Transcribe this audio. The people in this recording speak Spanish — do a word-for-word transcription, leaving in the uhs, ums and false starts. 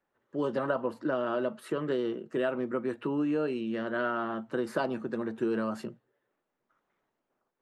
pude tener la, la, la opción de crear mi propio estudio y hará tres años que tengo el estudio de grabación.